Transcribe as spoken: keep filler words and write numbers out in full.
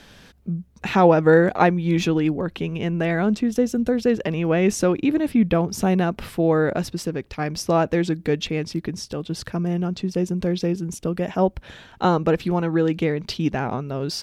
However, I'm usually working in there on Tuesdays and Thursdays anyway, so even if you don't sign up for a specific time slot, there's a good chance you can still just come in on Tuesdays and Thursdays and still get help. Um, but if you want to really guarantee that on those